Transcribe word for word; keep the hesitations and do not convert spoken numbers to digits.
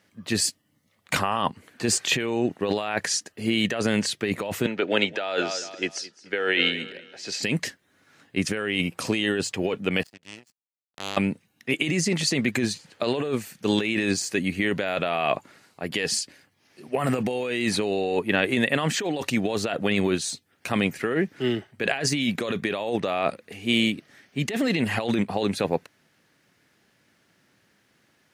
just calm, just chill, relaxed. He doesn't speak often, but when he does, it's very succinct. He's very clear as to what the message is. Um, it, it is interesting because a lot of the leaders that you hear about are, I guess, one of the boys or, you know, in, and I'm sure Lockie was that when he was coming through. Mm. But as he got a bit older, he he definitely didn't hold, him, hold himself up